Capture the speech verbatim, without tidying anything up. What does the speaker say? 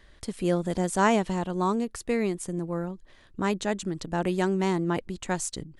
to feel that as I have had a long experience in the world, my judgment about a young man might be trusted.